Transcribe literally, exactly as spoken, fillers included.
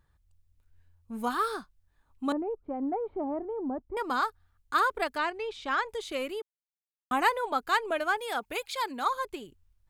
વાહ! મને ચેન્નઈ શહેરની મધ્યમાં આ પ્રકારની શાંત શેરીમાં ભાડાનું મકાન મળવાની અપેક્ષા નહોતી.